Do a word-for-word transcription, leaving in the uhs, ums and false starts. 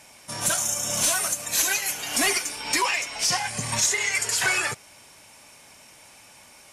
Nigga, you ain't shit. Shit,